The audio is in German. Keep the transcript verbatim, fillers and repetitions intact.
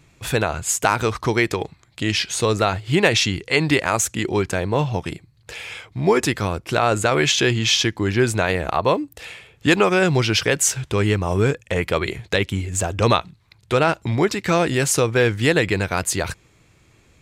Fena starych koryto, kiž so za hinajši N D R-ski oldtimer hori. Multiker tla zawieszcze hišće kuže znaje, aber jednore możesz rec, to je mały L K W, tajki za doma. Toda multiker je so we wiele generacjach